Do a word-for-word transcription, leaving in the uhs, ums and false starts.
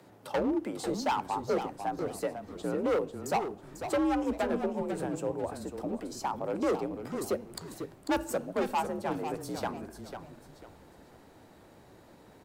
同比是下滑 二点三 percent， 就是六兆。中央一般的公共预算收入啊，是同比下滑了 六点五 percent。那怎么会发生这样的一个迹象呢？